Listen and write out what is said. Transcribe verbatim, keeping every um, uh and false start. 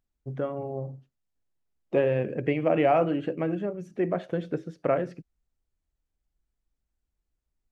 Então, é, é bem variado, já- mas eu já visitei bastante dessas praias que